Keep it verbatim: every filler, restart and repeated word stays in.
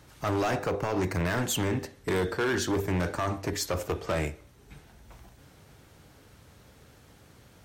Unlike a public announcement, it occurs within the context of the play.